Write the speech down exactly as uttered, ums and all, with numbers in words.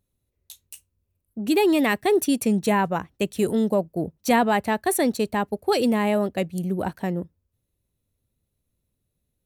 Gidan yana kan titin Jaba da ke Ungwaggo. Jaba ta kasance ta fi ko'ina yawan ƙabilu a Kano.